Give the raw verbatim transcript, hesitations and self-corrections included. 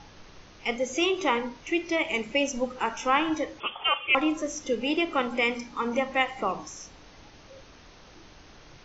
At the same time, Twitter and Facebook are trying to attract audiences to video content on their platforms.